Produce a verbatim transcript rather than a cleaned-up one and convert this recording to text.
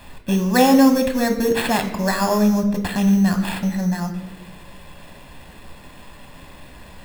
They ran over to where Boots sat growling with the tiny mouse in her mouth.